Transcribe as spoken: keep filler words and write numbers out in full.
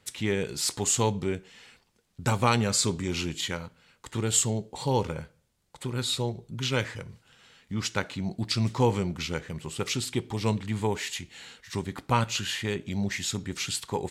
wszystkie sposoby dawania sobie życia, które są chore, które są grzechem, już takim uczynkowym grzechem. To są wszystkie pożądliwości. Człowiek patrzy się i musi sobie wszystko